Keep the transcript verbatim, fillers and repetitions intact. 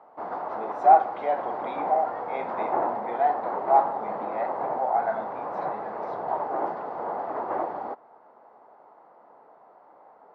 L'esar Pietro primo ebbe un violento attacco epilettico alla notizia della disfatta.